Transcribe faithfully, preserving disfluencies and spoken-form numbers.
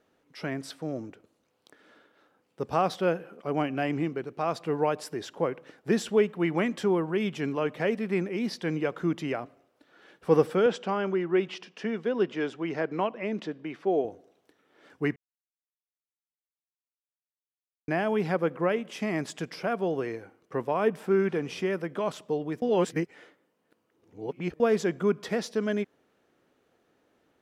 transformed. The pastor, I won't name him, but the pastor writes this, quote, "This week we went to a region located in eastern Yakutia. For the first time we reached two villages we had not entered before. We Now we have a great chance to travel there, provide food and share the gospel with all. Always a good testimony